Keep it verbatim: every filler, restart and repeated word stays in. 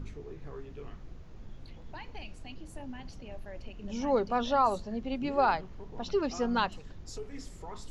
Julie, how are you doing? Fine, thanks. Thank you so much, Theo, for taking the time. Джой, пожалуйста, не перебивай. Пошли вы все нафиг.